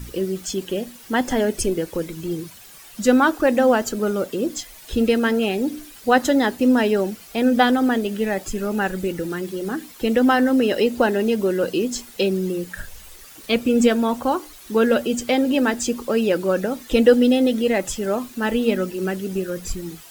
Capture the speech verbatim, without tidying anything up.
e wi chike matayo timbe kod din. Joma kwedo wach golo ich kinde mang'eny wacho nyathi mayom en dhano ma nigi ratiro mar bedo mangima kendo mano miyo ikwano ni golo ich en nek. E pinje moko, golo ich en gima chik oyie godo kendo mine nigi ratiro mar yiero gima gibiro timo.